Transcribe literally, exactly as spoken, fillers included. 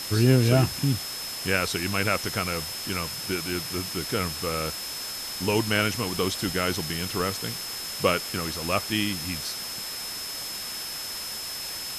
For you, so yeah. You, yeah, so you might have to kind of, you know, the the, the, the kind of uh, load management with those two guys will be interesting. But, you know, he's a lefty. He's